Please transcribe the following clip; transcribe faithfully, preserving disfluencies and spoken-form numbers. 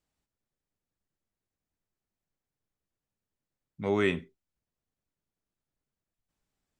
Oi.